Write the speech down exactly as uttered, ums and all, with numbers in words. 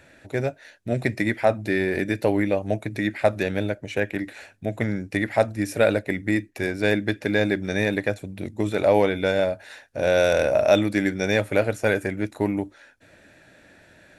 وكده. ممكن تجيب حد ايديه طويلة، ممكن تجيب حد يعمل لك مشاكل، ممكن تجيب حد يسرق لك البيت زي البت اللي هي اللبنانية اللي كانت في الجزء الأول، اللي هي آه قال له دي لبنانية وفي الآخر سرقت البيت كله.